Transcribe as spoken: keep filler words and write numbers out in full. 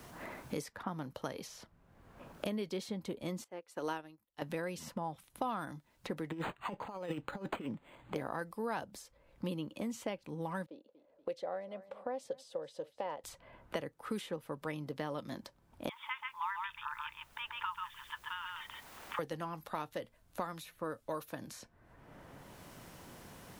is commonplace. In addition to insects allowing a very small farm to produce high-quality protein, there are grubs, meaning insect larvae, which are an impressive source of fats that are crucial for brain development. Insect larvae are a big focus of food for the nonprofit Farms for Orphans.